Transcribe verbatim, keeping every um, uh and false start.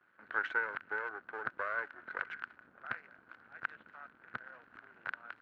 Per sales bill, reported by agriculture. I, I just talked to Harold Cooley last